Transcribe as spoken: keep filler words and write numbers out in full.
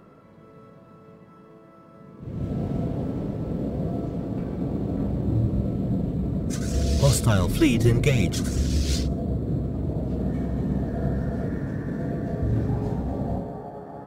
Hostile fleet engaged.